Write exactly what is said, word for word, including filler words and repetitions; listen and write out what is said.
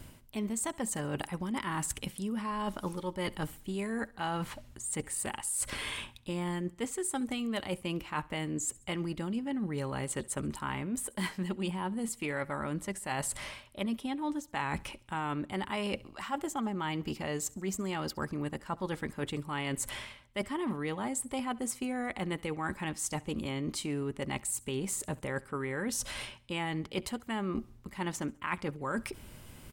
In this episode, I want to ask if you have a little bit of fear of success. And this is something that I think happens, and we don't even realize it sometimes, that we have this fear of our own success, and it can hold us back. Um, and I have this on my mind because recently I was working with a couple different coaching clients that kind of realized that they had this fear and that they weren't kind of stepping into the next space of their careers. And it took them kind of some active work